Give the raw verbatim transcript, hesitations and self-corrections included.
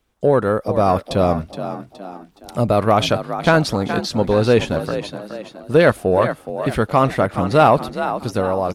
order about um, about Russia canceling its mobilization efforts. Therefore, if your contract runs out, because there are a lot of